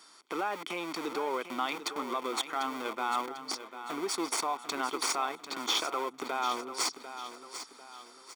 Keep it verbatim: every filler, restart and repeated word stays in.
The lad came to the door at night when lovers crown their vows, and whistled soft and out of sight and shadow of the boughs.